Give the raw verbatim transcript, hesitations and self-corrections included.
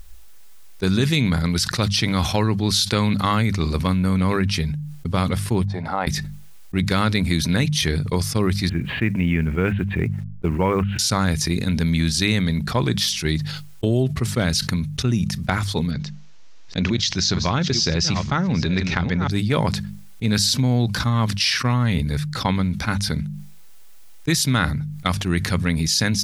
The living man was clutching a horrible stone idol of unknown origin, about a foot in height, regarding whose nature authorities at Sydney University, the Royal Society and the museum in College Street all profess complete bafflement, and which the survivor says he found in the cabin of the yacht, in a small carved shrine of common pattern. This man, after recovering his senses,